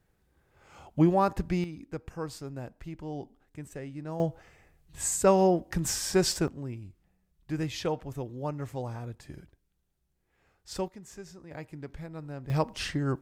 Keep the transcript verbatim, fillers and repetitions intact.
We want to be the person that people can say, you know, so consistently do they show up with a wonderful attitude. So consistently I can depend on them to help cheer